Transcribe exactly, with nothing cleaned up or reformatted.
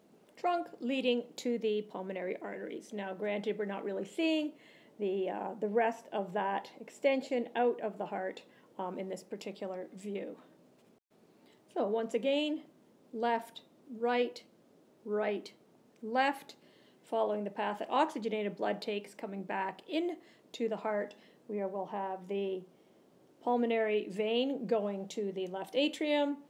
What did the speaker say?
trunk leading to the pulmonary arteries. Now, granted, we're not really seeing the, uh, the rest of that extension out of the heart um, in this particular view. So once again, left, right, right, left, following the path that oxygenated blood takes coming back into the heart. We will have the pulmonary vein going to the left atrium,